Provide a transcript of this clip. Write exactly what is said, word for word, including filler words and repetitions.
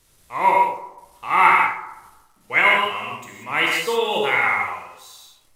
Oh, hi. Welcome to my schoolhouse.